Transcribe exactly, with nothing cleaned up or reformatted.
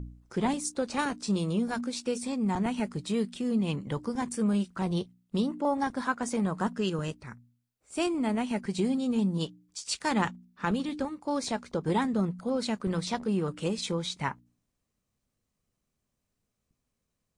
クライストチャーチに入学してせんななひゃくじゅうきゅうねんろくがつむいかに民法学博士の学位を得た。せんななひゃくじゅうにねんに父からハミルトン公爵とブランドン公爵の爵位を継承した。